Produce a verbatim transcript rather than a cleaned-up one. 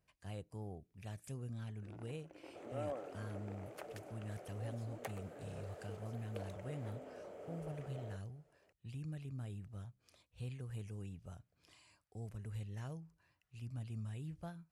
Kai ko rātou e ngā lulue, um, ko nā tauhanga hoki e whakarau nā ngā luenga, o walu he lau, lima lima iwa, helo helo iwa. O walu he lau, lima lima iwa,